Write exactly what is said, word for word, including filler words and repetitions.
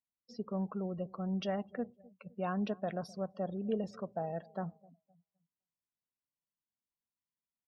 Si conclude con Jack che piange per la sua terribile scoperta.